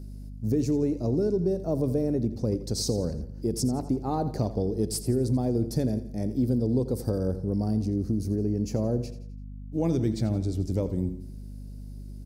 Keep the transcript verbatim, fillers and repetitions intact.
Visually, a little bit of a vanity plate to Soren. It's not The Odd Couple, it's Here's My Lieutenant, and even the look of her reminds you who's really in charge. One of the big challenges with developing